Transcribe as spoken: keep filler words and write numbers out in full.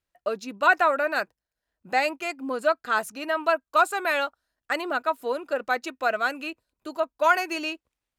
अजिबात आवडनात. बँकेक म्हजो खासगी नंबर कसो मेळ्ळो आनी म्हाका फोन करपाची परवानगी तुका कोणें दिली?